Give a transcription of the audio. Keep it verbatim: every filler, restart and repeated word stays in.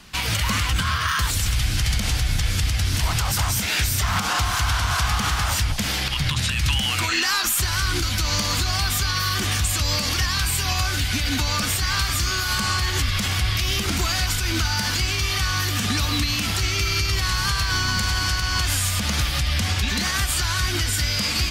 Colapsando todos van, sobrazón y en bolsas van. Impuesto invadirán, lo omitirás. La sangre seguirá.